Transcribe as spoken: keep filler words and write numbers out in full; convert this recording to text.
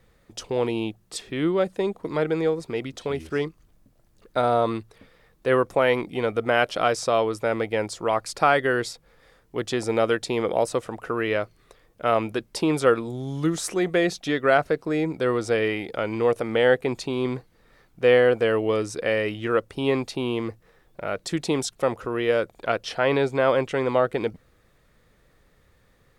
twenty-two, I think, might have been the oldest, maybe twenty-three. Um, they were playing, you know, the match I saw was them against ROX Tigers, which is another team also from Korea. Um, the teams are loosely based geographically. There was a, a North American team there. There was a European team, uh, two teams from Korea. Uh, China is now entering the market.